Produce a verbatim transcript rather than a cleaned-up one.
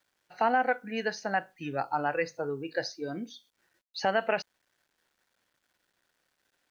Pel que fa a la recollida selectiva a la resta d'ubicacions, s'ha de prestar